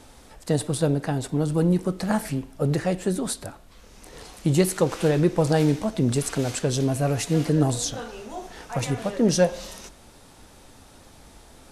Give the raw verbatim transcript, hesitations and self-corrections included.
w ten sposób zamykając mu nos, bo on nie potrafi oddychać przez usta. I dziecko, które my poznajemy po tym, dziecko na przykład, że ma zarośnięte nozdrza, właśnie po tym, że